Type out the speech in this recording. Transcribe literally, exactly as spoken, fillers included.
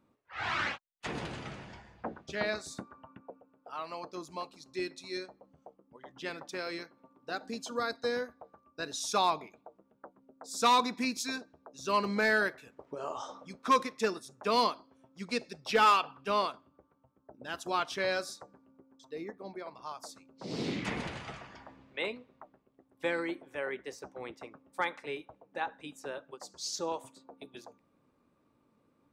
Chaz, I don't know what those monkeys did to you or your genitalia. That pizza right there, that is soggy. Soggy pizza is un-American. Well, you cook it till it's done. You get the job done. And that's why, Chaz, today you're gonna be on the hot seat. Ming, very, very disappointing. Frankly, that pizza was soft, it was